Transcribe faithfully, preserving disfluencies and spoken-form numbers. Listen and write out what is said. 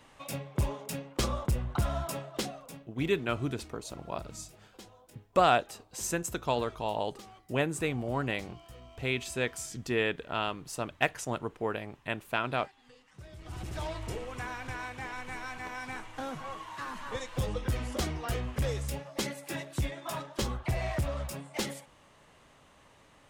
We didn't know who this person was. But since the caller called, Wednesday morning, Page Six did um, some excellent reporting and found out.